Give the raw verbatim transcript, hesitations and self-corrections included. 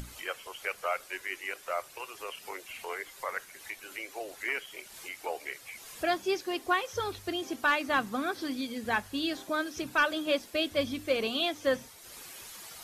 e a sociedade deveria dar todas as condições para que se desenvolvessem igualmente. Francisco, e quais são os principais avanços e desafios quando se fala em respeito às diferenças